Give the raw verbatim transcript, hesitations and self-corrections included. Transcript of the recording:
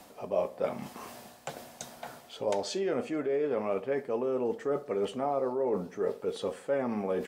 about them. So I'll see you in a few days. I'm going to take a little trip, but it's not a road trip. It's a family